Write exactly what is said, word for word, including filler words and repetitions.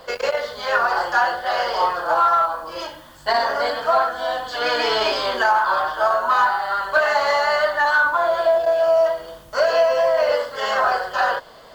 Тижні ось старшої хлопці, серед кончила ошома